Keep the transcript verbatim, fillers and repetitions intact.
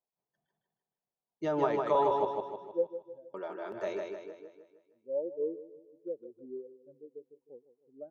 因為剛好涼涼地